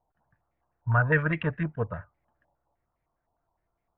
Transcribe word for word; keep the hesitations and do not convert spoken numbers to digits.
Μα δε βρήκε τίποτα.